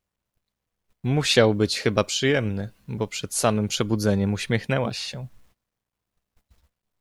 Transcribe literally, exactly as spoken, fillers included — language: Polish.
"Musiał być chyba przyjemny, bo przed samym przebudzeniem uśmiechnęłaś się."